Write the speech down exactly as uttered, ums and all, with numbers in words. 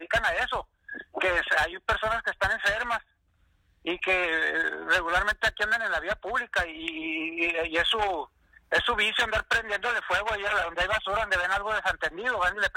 dedican a eso, que hay personas que están enfermas y que regularmente aquí andan en la vía pública y, y, y es su es su vicio andar prendiéndole fuego ahí donde hay basura, donde ven algo desentendido, van y le